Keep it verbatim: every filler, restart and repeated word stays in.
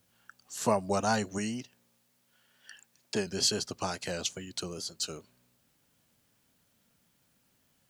from what I read, then this is the podcast for you to listen to.